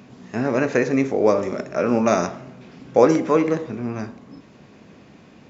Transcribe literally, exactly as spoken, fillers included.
ya but then only for a while only [what] I don't know lah poly poly lah I don't know lah